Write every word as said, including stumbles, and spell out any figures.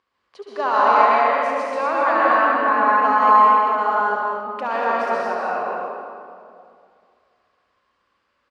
To Gaia is to go around like a gyroscope.